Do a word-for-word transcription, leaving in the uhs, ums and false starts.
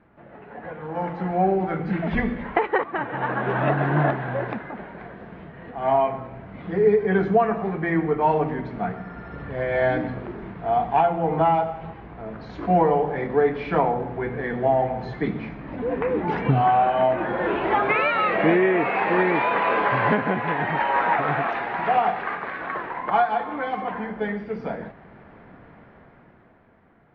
You guys are a little too old and too cute. um, it, it is wonderful to be with all of you tonight. And uh, I will not uh, spoil a great show with a long speech. Um, Peace, peace. But I, I do have a few things to say.